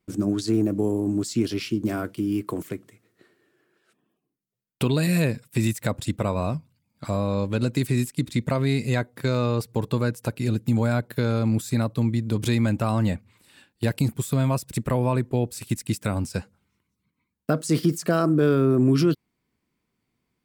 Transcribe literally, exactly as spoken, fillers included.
v nouzi nebo musí řešit nějaké konflikty. Tohle je fyzická příprava. Vedle té fyzické přípravy, jak sportovec, tak i elitní voják musí na tom být dobře i mentálně. Jakým způsobem vás připravovali po psychické stránce? Ta psychická, můžu